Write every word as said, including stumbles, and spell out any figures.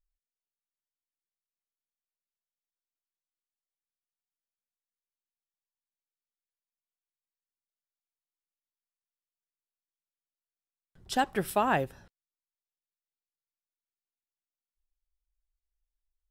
Chapter five.